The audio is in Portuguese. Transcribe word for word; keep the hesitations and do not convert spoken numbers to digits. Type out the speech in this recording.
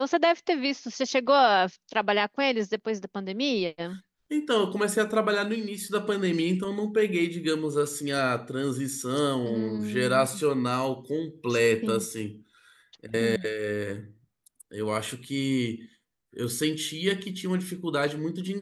Você deve ter visto, você chegou a trabalhar com eles depois da pandemia? Então, eu comecei a trabalhar no início da pandemia, então não peguei, digamos assim, a transição Hum, geracional completa, sim, assim. sim. É, eu acho que eu sentia que tinha uma dificuldade muito de